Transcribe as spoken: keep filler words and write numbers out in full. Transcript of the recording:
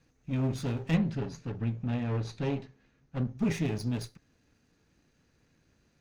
He also enters the Brinkmeyer estate and pushes Miss